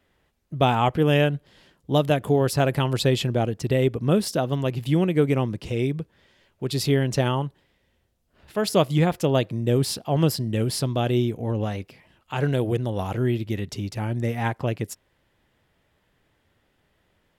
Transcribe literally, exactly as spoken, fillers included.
by Opryland. Love that course. Had a conversation about it today. But most of them, like if you want to go get on McCabe, which is here in town, first off, you have to like know, almost know somebody or like, I don't know, win the lottery to get a tee time. They act like it's